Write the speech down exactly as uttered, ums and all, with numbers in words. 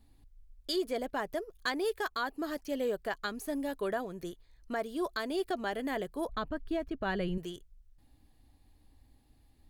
ఈ జలపాతం అనేక ఆత్మహత్యల యొక్క అంశంగా కూడా ఉంది మరియు అనేక మరణాలకు అపఖ్యాతి పాలైంది.